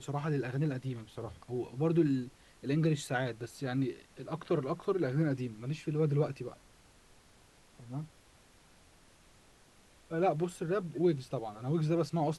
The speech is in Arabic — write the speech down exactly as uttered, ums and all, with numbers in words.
بصراحه للاغاني القديمه بصراحه، هو برضو ال... الانجليش ساعات، بس يعني الاكتر الاكتر الاغاني القديمه، ماليش في اللي هو دلوقتي بقى. تمام. آه، لا بص، الراب ويجز طبعا، انا ويجز ده بسمعه